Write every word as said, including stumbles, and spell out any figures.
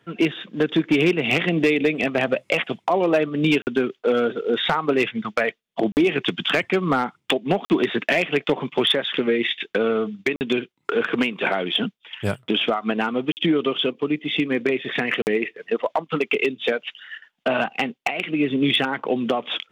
is natuurlijk die hele herindeling. En we hebben echt op allerlei manieren de uh, samenleving erbij proberen te betrekken. Maar tot nog toe is het eigenlijk toch een proces geweest uh, binnen de uh, gemeentehuizen. Ja. Dus waar met name bestuurders en politici mee bezig zijn geweest. En heel veel ambtelijke inzet. Uh, en eigenlijk is het nu zaak om dat